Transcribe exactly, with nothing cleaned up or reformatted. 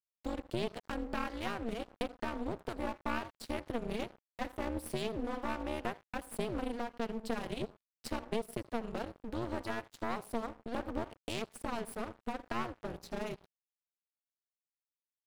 तुर्कीक अंताल्या में एकटा मुक्त व्यापार क्षेत्र में एफएमसी नोवामेडक अस्सी महिला कर्मचारी छब्बीस सितंबर दू हजार छह सँ लगभग एक साल सँ हड़ताल पर छथि।